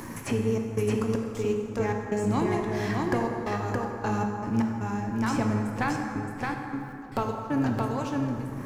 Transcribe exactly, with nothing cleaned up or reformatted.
номер, то всем иностранцам положено, положено